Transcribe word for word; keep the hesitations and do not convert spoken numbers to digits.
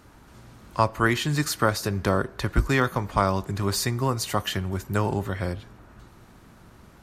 Operations expressed in Dart typically are compiled into a single instruction with no overhead.